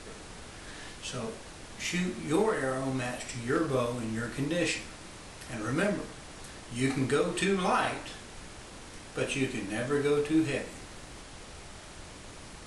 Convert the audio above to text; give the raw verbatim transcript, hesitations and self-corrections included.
So shoot your arrow matched to your bow and your condition. And remember, you can go too light, but you can never go too heavy.